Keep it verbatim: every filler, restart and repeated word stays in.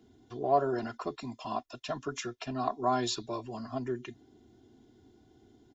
Water in a cooking pot, the temperature cannot rise above one hundred degrees.